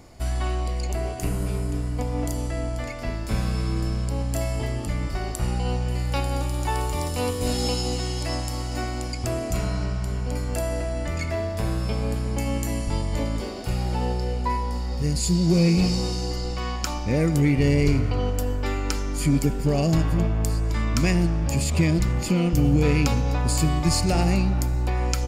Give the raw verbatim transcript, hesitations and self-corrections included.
There's a way every day to the problems man just can't turn away. It's in this life